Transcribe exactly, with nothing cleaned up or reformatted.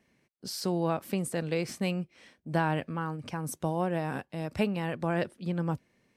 så finns det en lösning där man kan spara eh, pengar bara genom att